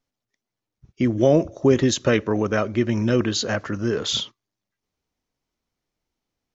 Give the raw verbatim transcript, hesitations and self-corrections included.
He won't quit his paper without giving notice after this.